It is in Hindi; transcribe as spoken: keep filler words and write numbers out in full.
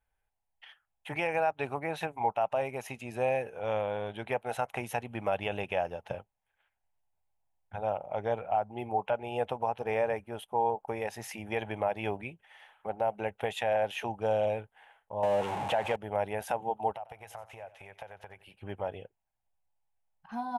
क्योंकि अगर आप देखोगे सिर्फ मोटापा एक ऐसी चीज है अ, जो कि अपने साथ कई सारी बीमारियां लेके आ जाता है है ना। अगर आदमी मोटा नहीं है तो बहुत रेयर है कि उसको कोई ऐसी सीवियर बीमारी होगी, वरना ब्लड प्रेशर, शुगर और क्या क्या बीमारियां सब वो मोटापे के साथ ही आती है, तरह तरह की, की बीमारियां। हाँ